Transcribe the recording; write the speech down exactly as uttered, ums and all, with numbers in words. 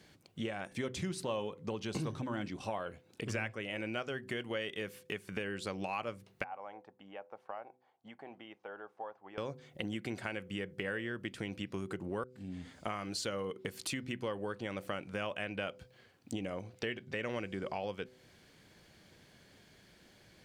Yeah, if you go too slow, they'll just they'll come around you hard. Exactly. And another good way, if if there's a lot of battling to be at the front, you can be third or fourth wheel, and you can kind of be a barrier between people who could work. Mm. Um, so if two people are working on the front, they'll end up, you know, they they don't want to do all of it